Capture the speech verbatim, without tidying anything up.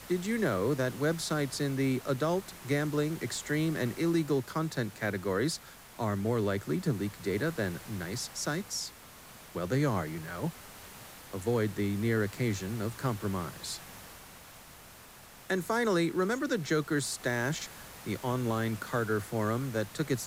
Did you know that websites in the adult, gambling, extreme, and illegal content categories are more likely to leak data than nice sites? Well, they are, you know. Avoid the near occasion of compromise. And finally, remember the Joker's Stash, the online Carter forum that took its